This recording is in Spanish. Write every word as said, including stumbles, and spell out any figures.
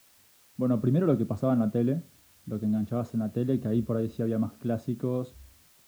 Bueno, primero lo que pasaba en la tele, lo que enganchabas en la tele, que ahí por ahí sí había más clásicos,